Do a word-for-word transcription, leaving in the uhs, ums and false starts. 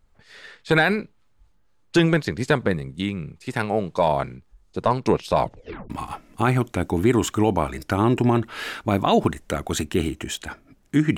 ฉะนั้นจึงเป็นสิ่งที่จำเป็นอย่างยิ่งที่ทั้งองค์กรจะต้องตรวจสอบ Aiheuttaako virus globaalin taantuman vai vauhdittaako se kehitystä?